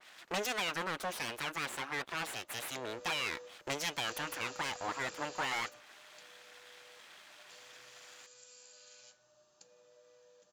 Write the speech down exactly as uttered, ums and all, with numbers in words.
民进党总统初选将在十号开始执行民调，民进党中常会五号通过。